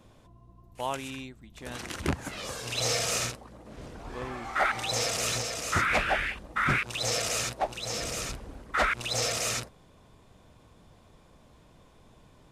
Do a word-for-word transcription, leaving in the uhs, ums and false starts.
Body, regen. Whoa.